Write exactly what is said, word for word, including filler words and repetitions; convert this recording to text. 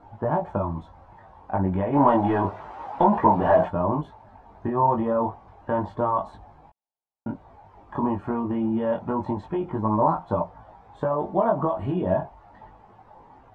the headphones. And again, when you unplug the headphones, the audio then starts coming through the uh, built-in speakers on the laptop. So what I've got here